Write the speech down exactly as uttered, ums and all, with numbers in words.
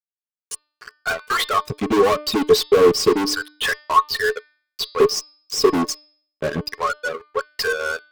Uh, first off, if you do want to display cities, there's a checkbox here that displays cities. Uh, if you want to know what uh,